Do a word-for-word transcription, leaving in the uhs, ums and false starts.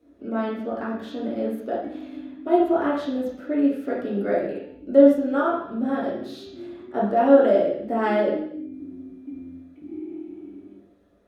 mindful action is, but mindful action is pretty freaking great. There's not much about it that